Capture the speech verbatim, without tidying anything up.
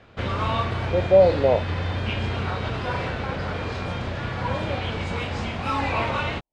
Che bello!